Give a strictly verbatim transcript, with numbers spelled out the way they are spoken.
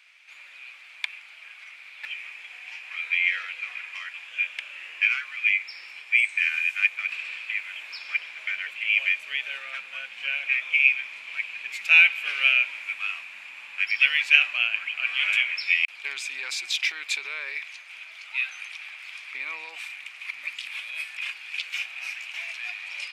the Arizona Cardinals, and, and I really believe that, and I thought the Steelers were much the better team. And three there on uh, Jack. That game, like, it's time for uh, I mean, Larry Zappa on YouTube. There's the Yes It's True today. Yeah. Being a little